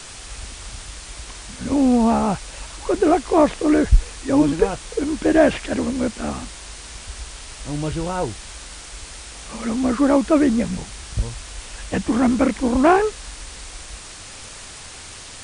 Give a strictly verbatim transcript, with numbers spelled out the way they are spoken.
No, quando ela costa, eu um, um pedaço que era uma matar. É um majorau? Ora, un majorau també n'hi ha molt. Oh. E tornant per tornant,